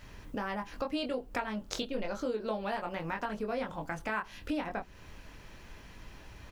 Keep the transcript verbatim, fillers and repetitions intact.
ได้ได้ก็พี่ดูกำลังคิดอยู่เนี่ยก็คือลงไว้แต่ตำแหน่งมากกำลังคิดว่าอย่างของกัสกาพี่อยากให้แบบ